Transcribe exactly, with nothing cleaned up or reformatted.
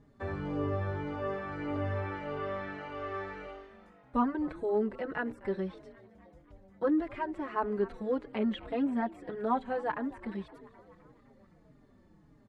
Bombendrohung im Amtsgericht. Unbekannte haben gedroht, einen Sprengsatz im Nordhäuser Amtsgericht